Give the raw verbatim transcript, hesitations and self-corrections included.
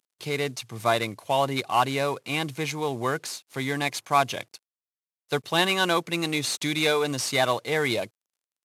dedicated to providing quality audio and visual works for your next project. They're planning on opening a new studio in the Seattle area,